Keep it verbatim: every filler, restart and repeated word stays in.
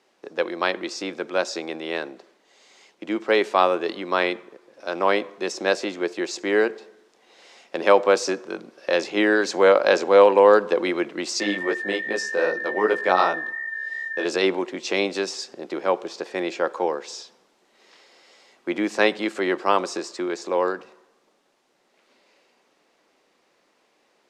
that we might receive the blessing in the end. We do pray, Father, that you might anoint this message with your Spirit and help us as hearers well, as well, Lord, that we would receive with meekness the, the Word of God that is able to change us and to help us to finish our course. We do thank you for your promises to us, Lord.